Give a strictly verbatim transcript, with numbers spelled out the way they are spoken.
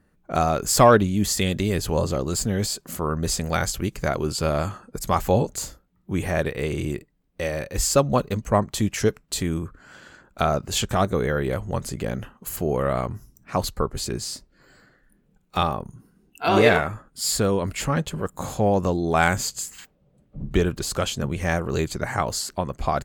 Uh, sorry to you, Sandy, as well as our listeners for missing last week. That was uh, that's my fault. We had a a, a somewhat impromptu trip to uh, the Chicago area once again for um, house purposes. Um, oh, yeah. yeah. So I'm trying to recall the last bit of discussion that we had related to the house on the podcast.